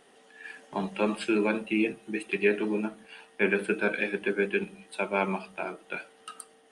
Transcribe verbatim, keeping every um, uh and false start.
Онтон сыылан тиийэн, бэстилиэ тугунан өлө сытар эһэ төбөтүн сабаамахтаабыта